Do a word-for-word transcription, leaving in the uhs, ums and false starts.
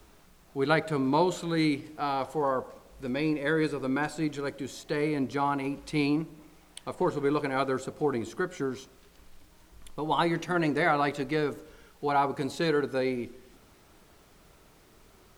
We like to mostly, uh, for our, the main areas of the message, like to stay in John eighteen. Of course, we'll be looking at other supporting scriptures. But while you're turning there, I'd like to give what I would consider the